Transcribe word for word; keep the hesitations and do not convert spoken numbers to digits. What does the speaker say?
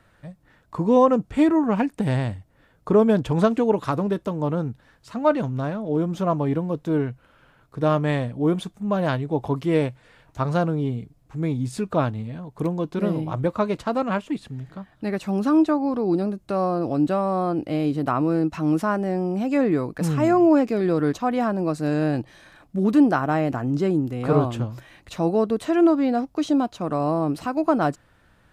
그거는 페이롤을 할 때 그러면 정상적으로 가동됐던 거는 상관이 없나요? 오염수나 뭐 이런 것들, 그 다음에 오염수뿐만이 아니고 거기에 방사능이 분명히 있을 거 아니에요? 그런 것들은 네. 완벽하게 차단을 할 수 있습니까? 그러니까 정상적으로 운영됐던 원전에 이제 남은 방사능 해결료, 그러니까 음. 사용 후 해결료를 처리하는 것은 모든 나라의 난제인데요. 그렇죠. 적어도 체르노빌이나 후쿠시마처럼 사고가 나지